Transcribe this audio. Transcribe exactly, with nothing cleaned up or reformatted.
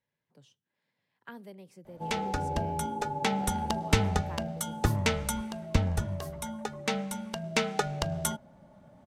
Αν δεν έχεις εταιρεία,